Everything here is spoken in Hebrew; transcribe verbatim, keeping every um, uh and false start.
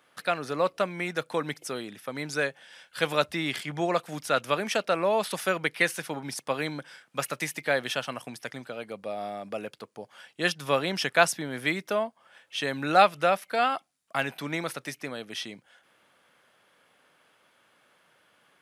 כאן, זה לא תמיד הכל מקצועי, לפעמים זה חברתי, חיבור לקבוצה, דברים שאתה לא סופר בכסף או במספרים בסטטיסטיקה היבשה שאנחנו מסתכלים כרגע ב- בלפטופ פה. יש דברים שקספי מביא איתו, שהם לאו דווקא הנתונים הסטטיסטיים היבשים.